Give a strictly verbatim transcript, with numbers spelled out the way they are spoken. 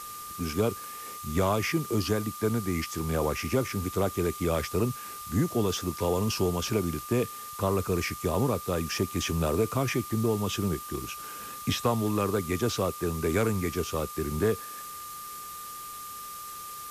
Rüzgar yağışın özelliklerini değiştirmeye başlayacak. Çünkü Trakya'daki yağışların büyük olasılıkla havanın soğumasıyla birlikte karla karışık yağmur, hatta yüksek kesimlerde kar şeklinde olmasını bekliyoruz. İstanbullarda gece saatlerinde, yarın gece saatlerinde